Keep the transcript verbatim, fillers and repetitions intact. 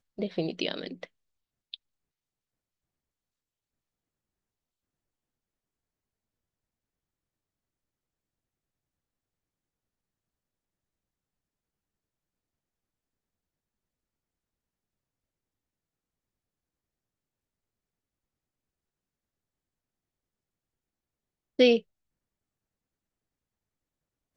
definitivamente. Sí,